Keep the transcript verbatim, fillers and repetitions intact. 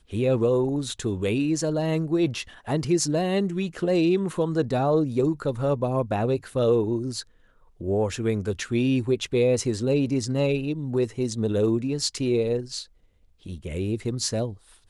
He arose to raise a language, and his land reclaim from the dull yoke of her barbaric foes, watering the tree which bears his lady's name with his melodious tears. He gave himself